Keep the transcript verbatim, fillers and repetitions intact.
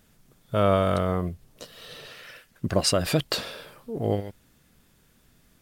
En plass jeg er født, og